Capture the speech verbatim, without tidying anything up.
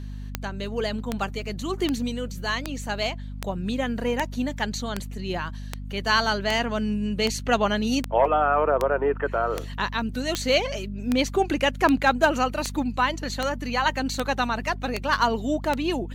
També volem compartir aquests últims minuts d'any i saber, quan mira enrere, quina cançó ens tria. Què tal, Albert? Bon vespre, bona nit. Hola, Aura, bona nit, què tal? A, amb tu deu ser més complicat que amb cap dels altres companys això de triar la cançó que t'ha marcat, perquè, clar, algú que viu